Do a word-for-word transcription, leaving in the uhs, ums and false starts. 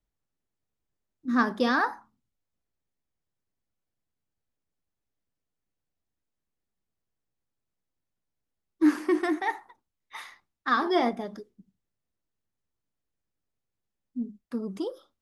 हाँ क्या? आ गया था तू? दूधी?